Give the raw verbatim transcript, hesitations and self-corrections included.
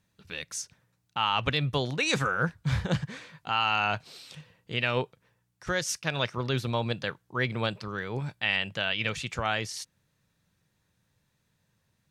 Vix. Uh, but in Believer, uh, you know, Chris kind of like relives a moment that Regan went through, and, uh, you know, she tries